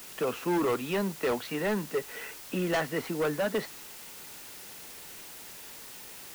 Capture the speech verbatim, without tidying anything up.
sur, oriente, occidente, y las desigualdades